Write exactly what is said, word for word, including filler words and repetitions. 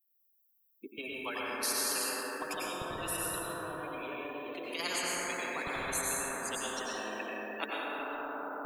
एक बड़े मतलब कह सकते हैं